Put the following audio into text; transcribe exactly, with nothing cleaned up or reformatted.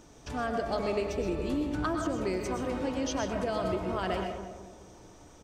چند عامل کلیدی از جمله تحریم‌های شدید آمریکا علیه